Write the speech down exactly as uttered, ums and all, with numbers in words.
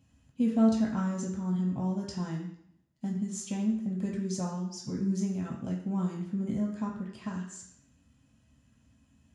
He felt her eyes upon him all the time, and his strength and good resolves were oozing out like wine from an ill-coppered cask.